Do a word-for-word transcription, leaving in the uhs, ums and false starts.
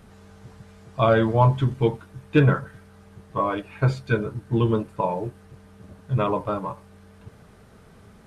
I want to book dinner by Heston Blumenthal in Alabama.